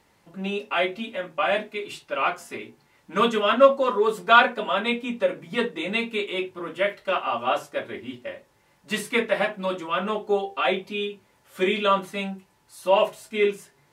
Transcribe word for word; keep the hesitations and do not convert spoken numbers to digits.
अपनी IT empire के इश्तराक से नौजवानों को रोजगार कमाने की तरबियत देने के एक प्रोजेक्ट का आगाज कर रही है, जिसके तहत नौजवानों को आईटी, फ्रीलांसिंग, सॉफ्ट स्किल्स,